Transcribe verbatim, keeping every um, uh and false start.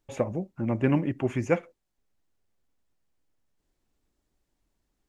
cerveau, un adénome hypophysaire.